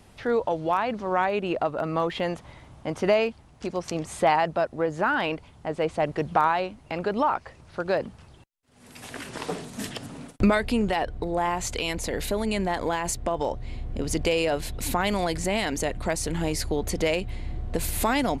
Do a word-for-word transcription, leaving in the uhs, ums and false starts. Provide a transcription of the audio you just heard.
through a wide variety of emotions, and today people seem sad but resigned as they said goodbye and good luck for good. Marking that last answer, filling in that last bubble. It was a day of final exams at Creston High School today. The final